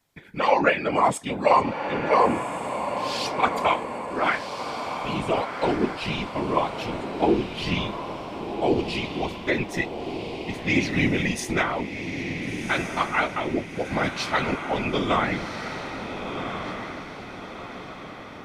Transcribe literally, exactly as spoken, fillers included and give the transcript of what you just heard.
Now random ask you wrong and wrong. Shut up, right? These are O G Huaraches. O G. O G authentic. If these re-release now, and I, I, I will put my channel on the line.